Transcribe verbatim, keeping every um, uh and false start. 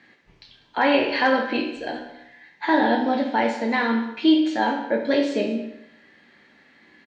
I ate hella pizza. Hella modifies the noun pizza, replacing